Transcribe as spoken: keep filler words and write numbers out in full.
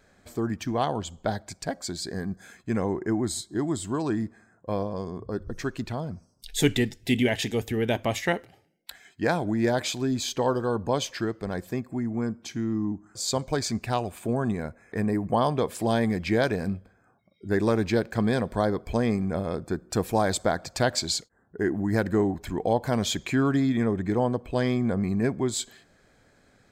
thirty-two hours back to Texas. And, you know, it was, it was really uh, a, a tricky time. So did, did you actually go through with that bus trip? Yeah, we actually started our bus trip, and I think we went to someplace in California, and they wound up flying a jet in. They let a jet come in, a private plane, uh, to, to fly us back to Texas. It, we had to go through all kind of security, you know, to get on the plane. I mean, it was,